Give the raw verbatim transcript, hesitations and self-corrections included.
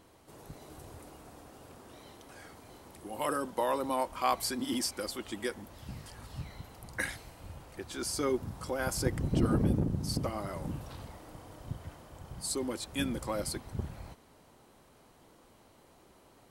Water, barley malt, hops, and yeast. That's what you're getting. It's just so classic German style. So much in the classic